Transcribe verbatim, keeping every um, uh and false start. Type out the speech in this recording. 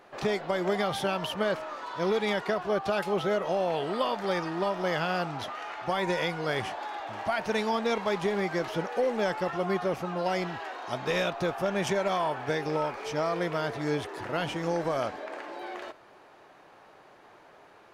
Take by winger Sam Smith, eluding a couple of tackles there. Oh, lovely, lovely hands by the English. Battering on there by Jamie Gibson, only a couple of metres from the line. And there to finish it off, big lock, Charlie Matthews crashing over.